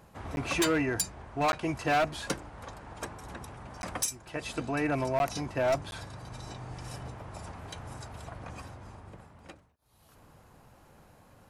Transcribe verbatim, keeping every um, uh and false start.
Make sure your locking tabs, you catch the blade on the locking tabs.